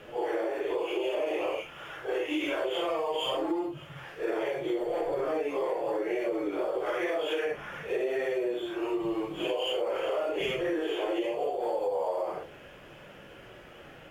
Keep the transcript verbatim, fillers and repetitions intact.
obviamente todo sueña menos. Y causado salud, la gente con poco de médico, protegiéndose, eh, los restaurantes y hoteles había un poco